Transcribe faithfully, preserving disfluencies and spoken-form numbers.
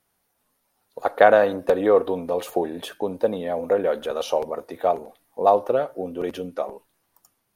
La cara interior d'un dels fulls contenia un rellotge de sol vertical, l'altre un d'horitzontal.